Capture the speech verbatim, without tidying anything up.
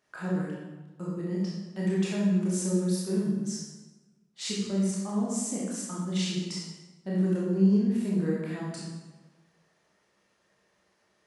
cupboard, open it, and return the silver spoons. She placed all six on the sheet, and with a lean finger counted.